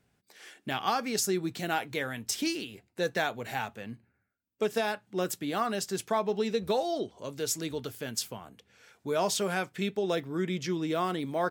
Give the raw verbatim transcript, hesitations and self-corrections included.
Now, obviously, we cannot guarantee that that would happen, but that, let's be honest, is probably the goal of this legal defense fund. We also have people like Rudy Giuliani, Mark